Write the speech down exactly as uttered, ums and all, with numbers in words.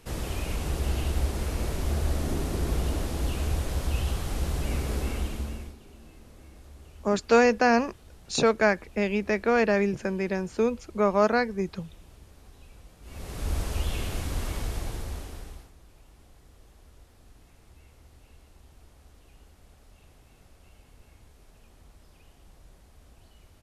Hostoetan, sokak egiteko erabiltzen diren zuntz gogorrak ditu.